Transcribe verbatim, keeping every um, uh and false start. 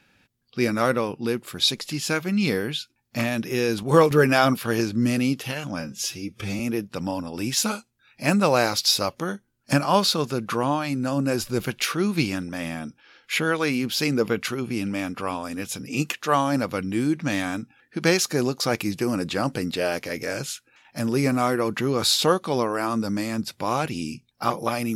Leonardo lived for sixty-seven years and is world-renowned for his many talents. He painted the Mona Lisa and the Last Supper, and also the drawing known as the Vitruvian Man. Surely you've seen the Vitruvian Man drawing. It's an ink drawing of a nude man who basically looks like he's doing a jumping jack, I guess. And Leonardo drew a circle around the man's body, outlining